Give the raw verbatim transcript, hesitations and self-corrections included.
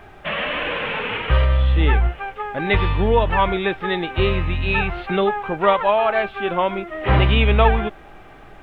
Shit. A nigga grew up, homie, listening to Eazy-E, Snoop, Corrupt, all that shit, homie. Nigga even know we was